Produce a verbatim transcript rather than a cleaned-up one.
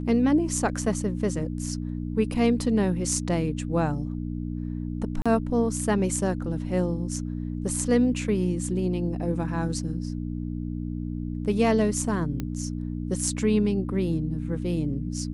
In many successive visits, we came to know his stage well. The purple semicircle of hills, the slim trees leaning over houses, the yellow sands, the streaming green of ravines.